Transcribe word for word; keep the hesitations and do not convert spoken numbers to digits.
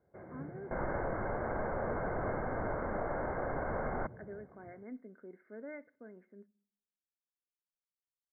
Other requirements include further explanations